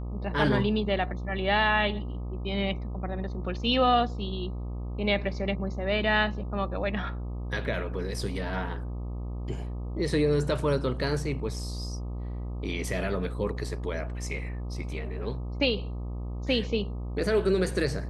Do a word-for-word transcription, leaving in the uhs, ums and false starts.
un trastorno ah, no. límite de la personalidad y, y tiene estos comportamientos impulsivos y tiene depresiones muy severas y es como que bueno. Ah, claro, pues eso ya, eso ya no está fuera de tu alcance y pues y se hará lo mejor que se pueda, pues si, si tiene, ¿no? Sí, sí, sí. Es algo que no me estresa.